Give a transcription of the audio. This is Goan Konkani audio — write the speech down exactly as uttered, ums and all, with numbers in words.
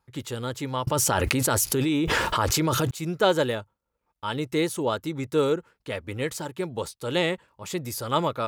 किचनाचीं मापां सारकींच आसतलीं हाची म्हाका चिंता जाल्या, आनी ते सुवातेभितर कॅबिनेट सारकें बसतलें अशें दिसना म्हाका.